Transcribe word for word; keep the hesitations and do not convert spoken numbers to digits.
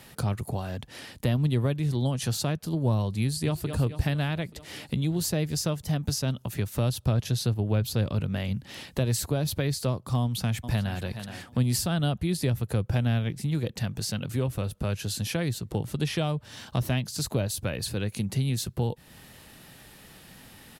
card required. Then when you're ready to launch your site to the world, use the offer code PENADDICT and you will save yourself ten percent off your first purchase of a website or domain. That is squarespace.com slash PENADDICT. When you sign up, use the offer code PENADDICT and you'll get ten percent of your first purchase and show your support for the show. Our thanks to Squarespace for their continued support.